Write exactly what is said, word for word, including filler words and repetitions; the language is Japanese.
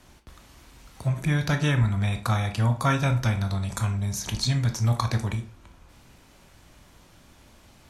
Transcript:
コンピュータゲームのメーカーや業界団体などに関連する人物のカテゴリー。